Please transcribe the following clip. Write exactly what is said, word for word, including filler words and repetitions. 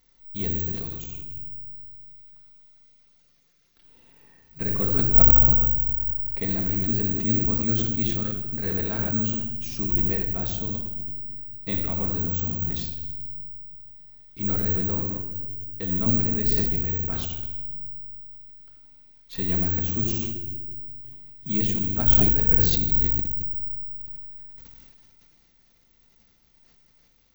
y entre todos. Recordó el Papa que en la plenitud del tiempo Dios quiso revelarnos su primer paso en favor de los hombres y nos reveló el nombre de ese primer paso. Se llama Jesús y es un paso irreversible.